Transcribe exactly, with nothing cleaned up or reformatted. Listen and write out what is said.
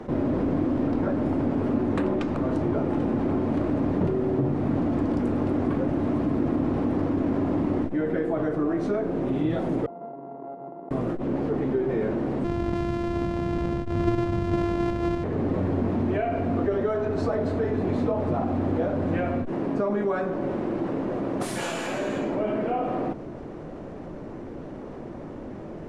You okay if I go for a reset? Yeah. Looking good here. Yeah. We're going to go into the same speed as we stopped at. Yeah? Yeah. Tell me when.